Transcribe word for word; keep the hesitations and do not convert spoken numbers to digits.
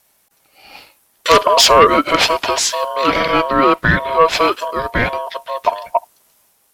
Die Aussage öffnete sie mehreren Rabinenhöfe in urbanen Gebieten.